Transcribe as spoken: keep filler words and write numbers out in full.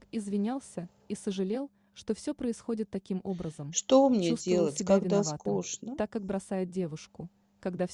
извинялся и сожалел, что все происходит таким образом. Что мне Чувствовал делать, себя когда виноватым, скучно? Так как бросает девушку, когда